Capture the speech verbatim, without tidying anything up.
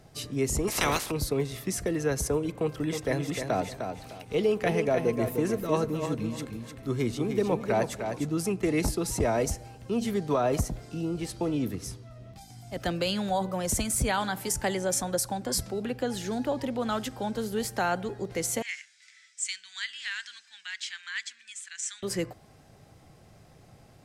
e essencial às funções de fiscalização e controle externo do Estado. Ele é encarregado da defesa da ordem jurídica, do regime democrático e dos interesses sociais, individuais e indisponíveis. É também um órgão essencial na fiscalização das contas públicas junto ao Tribunal de Contas do Estado, o T C E, sendo um aliado no combate à má administração dos recursos.